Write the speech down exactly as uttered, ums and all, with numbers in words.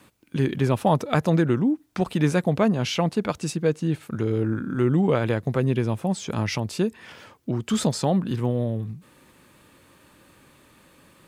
Les, les enfants attendaient le loup pour qu'il les accompagne à un chantier participatif. Le, le loup allait accompagner les enfants sur un chantier où tous ensemble, ils vont